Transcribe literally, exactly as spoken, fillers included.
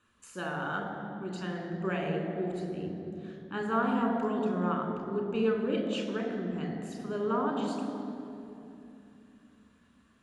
"Sir," returned Bray haughtily, "as I have brought her up, would be a rich recompense for the largest